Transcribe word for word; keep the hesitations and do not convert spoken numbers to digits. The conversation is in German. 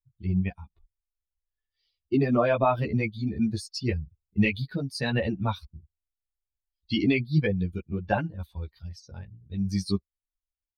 lehnen wir ab. In erneuerbare Energien investieren, Energiekonzerne entmachten. Die Energiewende wird nur dann erfolgreich sein, wenn sie so